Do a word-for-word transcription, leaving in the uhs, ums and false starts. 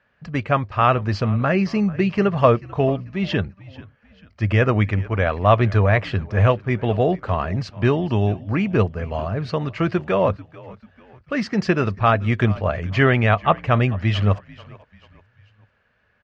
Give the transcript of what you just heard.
to become part of this amazing beacon of hope called Vision. Together we can put our love into action to help people of all kinds build or rebuild their lives on the truth of God. Please consider the part you can play during our upcoming Vision of